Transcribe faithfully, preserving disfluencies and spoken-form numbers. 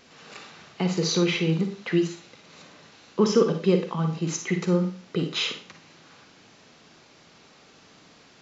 as associated tweets also appeared on his Twitter page.